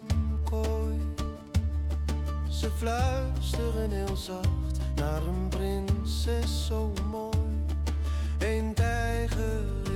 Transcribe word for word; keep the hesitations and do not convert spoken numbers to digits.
kooi. Ze fluisteren heel zacht naar een prinses zo mooi. Een tijger